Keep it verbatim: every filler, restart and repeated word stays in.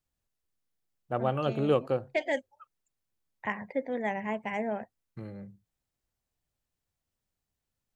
Đáp án nó là cái lược cơ. Thế tôi... À, thế tôi là hai cái rồi. Ừ.